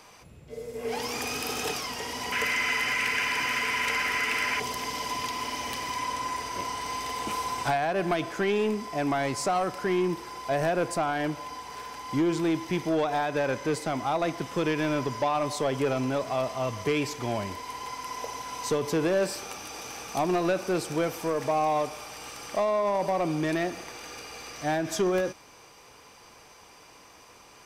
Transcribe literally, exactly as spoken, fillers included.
I added my cream and my sour cream ahead of time. Usually people will add that at this time. I like to put it in at the bottom so I get a, a, a base going. So to this, I'm gonna let this whip for about, oh, about a minute. And to it,